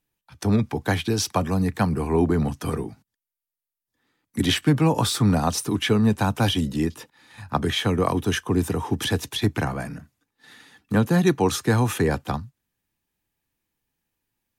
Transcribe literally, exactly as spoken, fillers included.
a tomu pokaždé spadlo někam do hlouby motoru. Když mi bylo osmnáct, učil mě táta řídit, abych šel do autoškoly trochu předpřipraven. Měl tehdy polského Fiata.